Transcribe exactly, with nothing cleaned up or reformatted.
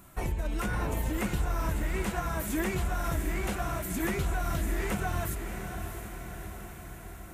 Jesus, Jesus, Jesus, Jesus.